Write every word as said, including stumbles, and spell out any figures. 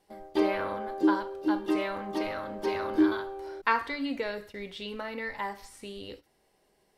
down, up, up, down, down, down, up. After you go through G minor, F, C,